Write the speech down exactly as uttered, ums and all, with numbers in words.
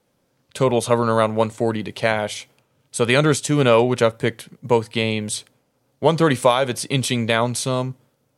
Totals hovering around one forty to cash. So the under is two and oh, which I've picked both games. one thirty-five, it's inching down some.